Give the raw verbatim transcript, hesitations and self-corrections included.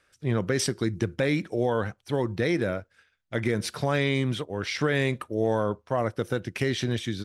you know, basically debate or throw data against claims or shrink or product authentication issues,